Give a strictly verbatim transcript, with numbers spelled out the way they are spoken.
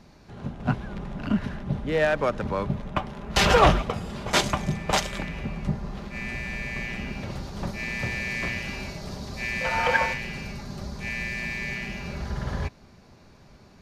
Yeah, I bought the boat.